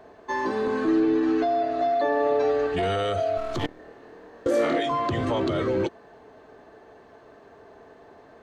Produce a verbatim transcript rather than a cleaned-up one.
耶！哎，樱花白露露。